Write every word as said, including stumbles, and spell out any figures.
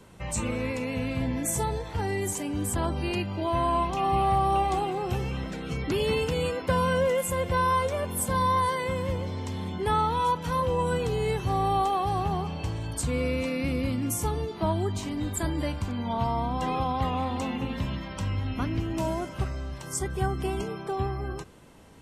全心去承受結果，面對世界一切，哪怕會如何，全心保存真的我。問我得失有幾多？